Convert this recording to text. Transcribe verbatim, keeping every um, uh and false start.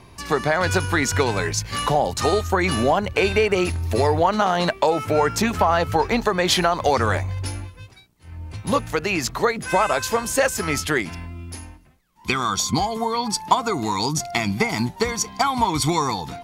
For parents of preschoolers, call toll-free one eight eight eight, four one nine, zero four two five for information on ordering. Look for these great products from Sesame Street. There are Small Worlds, Other Worlds, and then there's Elmo's World.